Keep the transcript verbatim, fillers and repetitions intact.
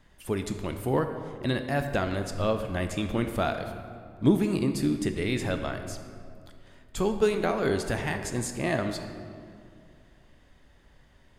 forty-two point four, and an F dominance of nineteen point five. Moving into today's headlines. twelve billion dollars to hacks and scams.